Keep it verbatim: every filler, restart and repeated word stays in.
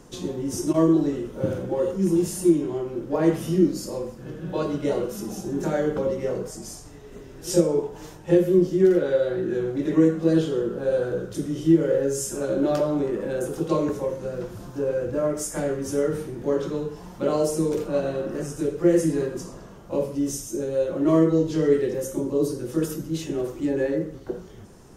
It's normally uh, more easily seen on wide views of body galaxies, entire body galaxies. So having here, uh, with a great pleasure uh, to be here as uh, not only as a photographer of the, the Dark Sky Reserve in Portugal, but also uh, as the president of this uh, honorable jury that has composed the first edition of P N A.